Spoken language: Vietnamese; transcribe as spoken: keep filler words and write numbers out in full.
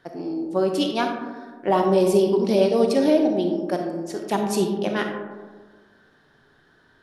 Với chị nhá, làm nghề gì cũng thế thôi, trước hết là mình cần sự chăm chỉ em ạ.